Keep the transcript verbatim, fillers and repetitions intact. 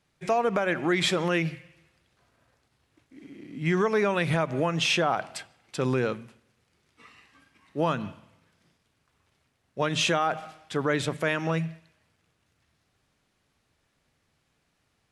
thought about it recently. You really only have one shot to live. One. One shot to raise a family.